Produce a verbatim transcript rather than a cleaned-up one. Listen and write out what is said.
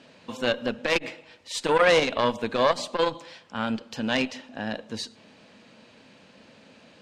of the, the big story of the gospel, and tonight uh, this